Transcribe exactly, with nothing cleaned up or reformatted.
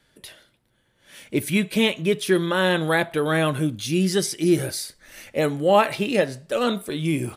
If you can't get your mind wrapped around who Jesus is and what he has done for you,